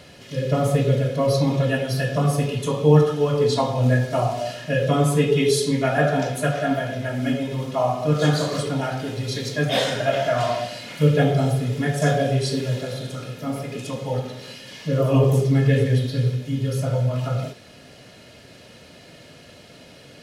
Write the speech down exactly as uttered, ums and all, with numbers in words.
tanszékvezető azt mondta, hogy először egy tanszéki csoport volt, és abban lett a tanszék, és mivel hetvenegy szeptemberében megindult a történelemszakos tanárképzés, és kezdetben lette a történelmi tanszék megszervezésével, tehát csak egy tanszéki csoport alakult meg, ezért így összevonultak.